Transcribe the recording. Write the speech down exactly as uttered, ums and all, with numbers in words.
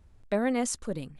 Baroness Pudding.